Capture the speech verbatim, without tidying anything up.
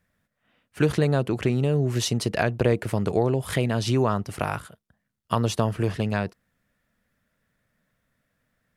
Vluchtelingen uit Oekraïne hoeven sinds het uitbreken van de oorlog geen asiel aan te vragen. Anders dan vluchtelingen uit